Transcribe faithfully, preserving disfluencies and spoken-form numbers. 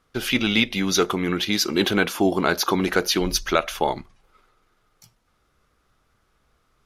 für viele Lead-User-Communities und Internetforen als Kommunikationsplattform.